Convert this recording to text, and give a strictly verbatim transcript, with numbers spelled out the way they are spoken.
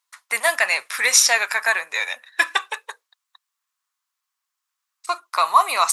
で、なんかね、プレッシャーがかかるんだよね。そっか、マミは